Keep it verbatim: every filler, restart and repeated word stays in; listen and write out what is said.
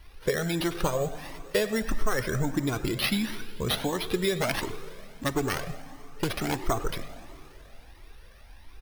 Fair means of travel, every proprietor who could not be a chief was forced to be a vassal. Number nine. History of property.